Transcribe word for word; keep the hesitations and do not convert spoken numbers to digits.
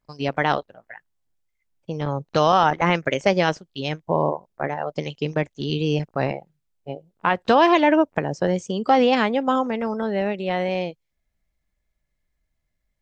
un día para otro, ¿verdad? Sino todas las empresas llevan su tiempo para vos tenés que invertir y después, eh, a, todo es a largo plazo, de cinco a diez años más o menos uno debería de,